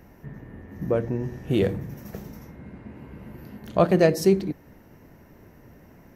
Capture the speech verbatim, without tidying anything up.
button here. Okay, that's it.